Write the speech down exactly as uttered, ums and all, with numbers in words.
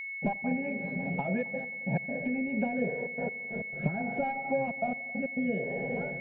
public अभी health clinic डाले, हर साल को